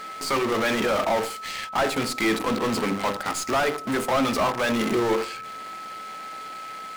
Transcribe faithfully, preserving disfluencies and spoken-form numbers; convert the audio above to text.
darüber, wenn ihr auf iTunes geht und unseren Podcast liked. Wir freuen uns auch, wenn ihr